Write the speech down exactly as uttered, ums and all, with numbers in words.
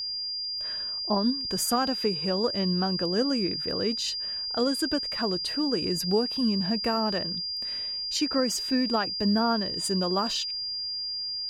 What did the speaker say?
On the side of a hill in Mangaliliu village, Elizabeth Kalatuli is working in her garden. She grows food like bananas in the lush